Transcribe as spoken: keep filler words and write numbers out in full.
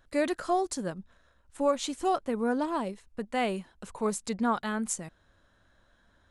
Gerda called to them, for she thought they were alive, but they, of course, did not answer.